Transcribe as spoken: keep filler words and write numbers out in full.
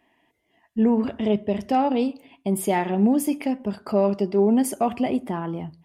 Lur repertori ensiara musica per chor da dunnas ord la Italia.